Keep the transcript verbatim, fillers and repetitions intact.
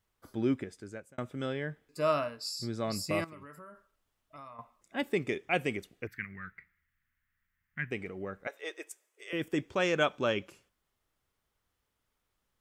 Lucas. Does that sound familiar? It does. He was on Sea Buffy. on the River? Oh. I think it. I think it's it's gonna work. I think it'll work. It, it's if they play it up like